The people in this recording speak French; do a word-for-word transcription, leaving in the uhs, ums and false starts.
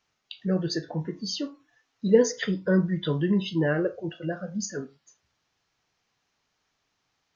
Lors de cette compétition, il inscrit un but en demi-finale contre l'Arabie saoudite.